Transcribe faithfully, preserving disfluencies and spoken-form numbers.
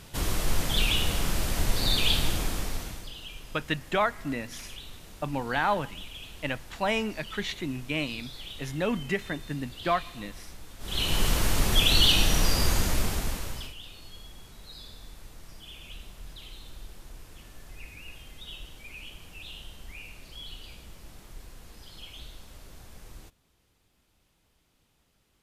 But the darkness of morality and of playing a Christian game is no different than the darkness